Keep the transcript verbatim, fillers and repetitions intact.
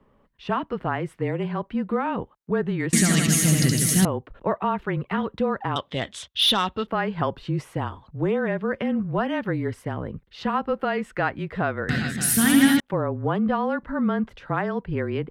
Shopify's there to help you grow. Whether you're selling scented soap or offering outdoor outfits, Shopify helps you sell. Wherever and whatever you're selling, Shopify's got you covered. Sign up for a one dollar per month trial period